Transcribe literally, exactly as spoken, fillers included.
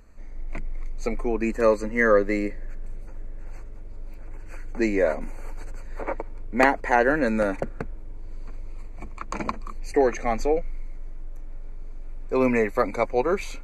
Some cool details in here are the the um, map pattern in the storage console, illuminated front cup holders,